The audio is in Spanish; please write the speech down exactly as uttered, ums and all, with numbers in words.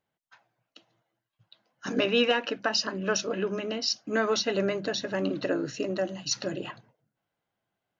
A medida que pasan los volúmenes, nuevos elementos se van introduciendo en la historia.